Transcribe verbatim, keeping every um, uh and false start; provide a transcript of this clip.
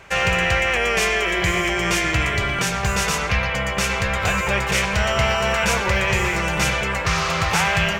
And they cannot away. And